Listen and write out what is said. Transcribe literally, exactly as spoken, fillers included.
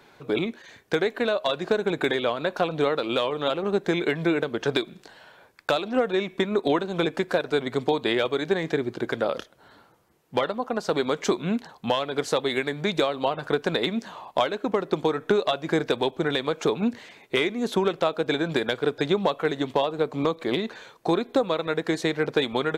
திணைக்கள அதிகாரிகளுக்கு இடையிலான கலந்துரையாடல் ஆளுநர் அலுவலகத்தில் இன்று இடம்பெற்றது. கலந்துரையாடலில் பின் ஊடகங்களுக்கு கருத்து தெரிவிக்கும் போதே அவர் இதனை தெரிவித்திருக்கிறார். வடமாகாண சபை மற்றும் மாநகர சபை இணைந்து யாழ் மாநகரத்தினை அழகுபடுத்தும் பொருட்டு அதிகரித்த வெப்பநிலை மற்றும் ஏனைய சூழல் தாக்கத்திலிருந்து நகரத்தையும் மக்களையும் பாதுகாக்கும் நோக்கில் குறித்த மரநடுக்கை செயலிடத்தை முன்னெடுக்க